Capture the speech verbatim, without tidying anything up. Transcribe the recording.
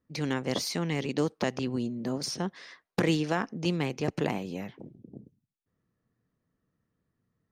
di una versione ridotta di Windows priva di media player.